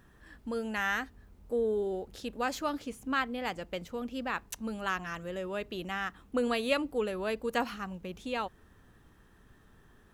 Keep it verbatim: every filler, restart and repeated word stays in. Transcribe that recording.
มึงนะกูคิดว่าช่วงคริสต์มาสนี่แหละจะเป็นช่วงที่แบบมึงลางานไว้เลยเว้ยปีหน้ามึงมาเยี่ยมกูเลยเว้ยกูจะพามึงไปเที่ยว